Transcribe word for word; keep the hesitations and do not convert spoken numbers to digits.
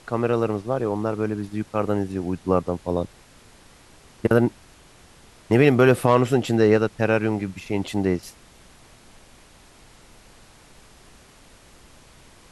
kameralarımız var ya, onlar böyle bizi yukarıdan izliyor, uydulardan falan. Ya da ne bileyim, böyle fanusun içinde ya da teraryum gibi bir şeyin içindeyiz.